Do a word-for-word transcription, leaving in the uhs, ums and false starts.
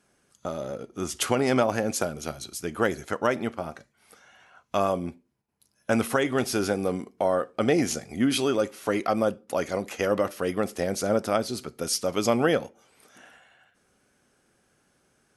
Uh, those twenty milliliter hand sanitizers. They're great. They fit right in your pocket. Um, and the fragrances in them are amazing. Usually, like, fra- I'm not, like, I don't care about fragrance hand sanitizers, but this stuff is unreal.